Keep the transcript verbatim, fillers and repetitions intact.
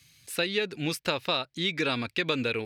ಸೈಯದ್ ಮುಸ್ತಫಾ ಈ ಗ್ರಾಮಕ್ಕೆ ಬಂದರು.